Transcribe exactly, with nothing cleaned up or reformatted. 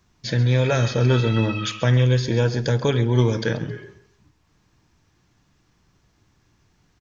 Zeniola azaldu zenuen, espainolez idatzitako liburu batean.